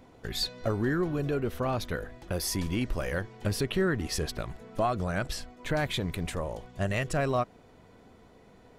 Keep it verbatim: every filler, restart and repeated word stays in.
a rear window defroster, a C D player, a security system, fog lamps, traction control, an anti-lock